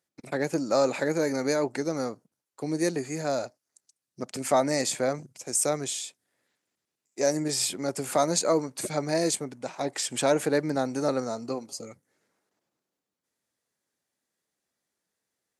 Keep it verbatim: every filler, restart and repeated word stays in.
الحاجات ال آه، الحاجات الأجنبية أو كده ما الكوميديا اللي فيها ما بتنفعناش، فاهم؟ بتحسها مش يعني مش ما تنفعناش، أو ما بتفهمهاش، ما بتضحكش. مش عارف العيب من عندنا ولا من عندهم بصراحة.